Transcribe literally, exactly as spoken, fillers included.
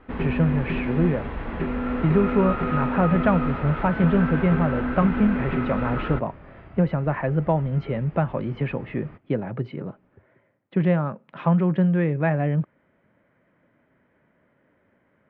只剩下十个月了。也就是说，哪怕她丈夫从发现政策变化的当天开始缴纳社保，要想在孩子报名前办好一切手续，也来不及了。就这样，杭州针对外来人